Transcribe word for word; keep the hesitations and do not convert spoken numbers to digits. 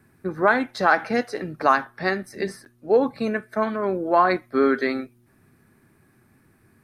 A white jacket and black pants is walking in front of a white building.